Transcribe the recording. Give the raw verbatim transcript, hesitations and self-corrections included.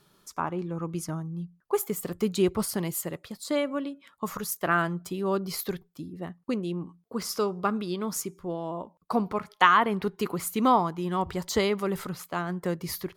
soddisfare i loro bisogni. Queste strategie possono essere piacevoli o frustranti o distruttive, quindi questo bambino si può comportare in tutti questi modi, no? Piacevole, frustrante o distruttivo.